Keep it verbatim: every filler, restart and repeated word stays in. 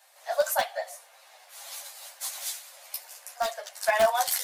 It looks like this. Like the breaded ones.